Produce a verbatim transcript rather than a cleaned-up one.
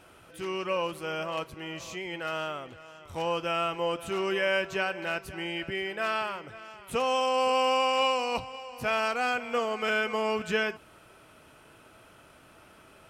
تو روضه هات میشینم، خودم و توی جنت میبینم. تو ترنم موج